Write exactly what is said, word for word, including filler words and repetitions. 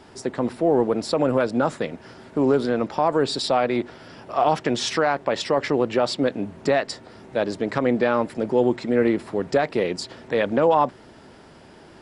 That come forward when someone who has nothing, who lives in an impoverished society, often strapped by structural adjustment and debt that has been coming down from the global community for decades, they have no option.